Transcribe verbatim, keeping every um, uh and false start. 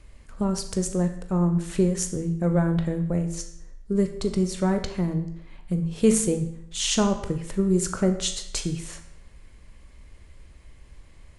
clasped his left arm fiercely around her waist, lifted his right hand, and hissing sharply through his clenched teeth.